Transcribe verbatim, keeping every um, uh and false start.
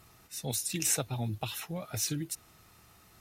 Son style s'apparente parfois à celui de